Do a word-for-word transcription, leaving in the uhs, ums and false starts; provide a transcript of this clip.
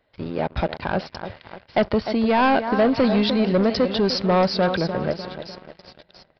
the uh, podcast. At the C I A, events are usually limited to a small circle of investors.